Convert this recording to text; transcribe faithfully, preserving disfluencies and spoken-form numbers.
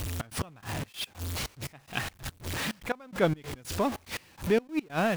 Un fromage. Quand même comique, n'est-ce pas? Ben oui, hein,